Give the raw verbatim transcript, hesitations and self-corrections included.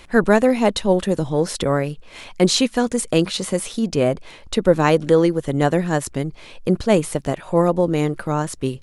Her brother had told her the whole story, and she felt as anxious as he did to provide Lily with another husband in place of that horrible man Crosby,